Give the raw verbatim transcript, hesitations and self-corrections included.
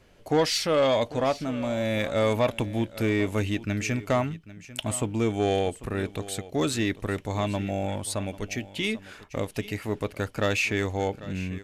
Також акуратними варто бути вагітним жінкам, особливо при токсикозі і при поганому самопочутті. В таких випадках краще його